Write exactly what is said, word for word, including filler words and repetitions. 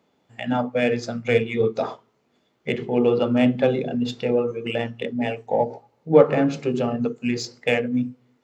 and comparison really hota. It follows a mentally unstable vigilante Malcolm who attempts to join the police academy